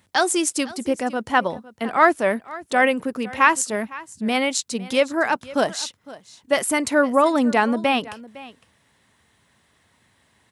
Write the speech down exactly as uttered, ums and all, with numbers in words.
Elsie stooped to pick up a pebble, and Arthur, darting quickly past her, managed to give her a push that sent her rolling down the bank.